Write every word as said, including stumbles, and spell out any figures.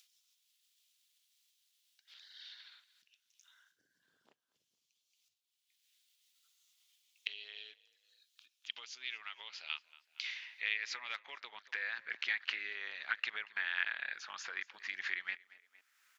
E ti posso dire una cosa, eh, sono d'accordo con te perché anche, anche per me sono stati punti di riferimento